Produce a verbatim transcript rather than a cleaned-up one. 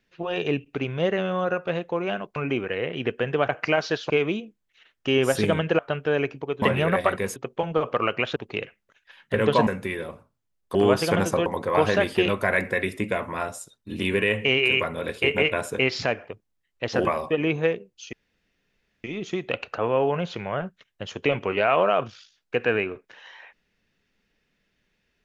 fue el primer MMORPG coreano con libre, ¿eh? Y depende de varias clases que vi, que Sí, básicamente la bastante del equipo que tú con tenías una libre, parte que que es- te ponga, pero la clase que tú quieras. pero con Entonces, sentido. pues Uh, suena básicamente eso tú, como que vas cosa eligiendo que características más libre que eh, cuando elegís eh, una eh, clase. exacto, exacto, tú Ocupado. eliges, sí, sí, sí, es que estaba buenísimo, ¿eh? En su tiempo, y ahora, pf, ¿qué te digo?